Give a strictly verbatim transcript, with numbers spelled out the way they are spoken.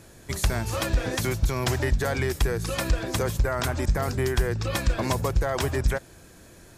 Makes sense. Too soon with the jolly test. Touchdown at the town they red. I'm a butter with the dry.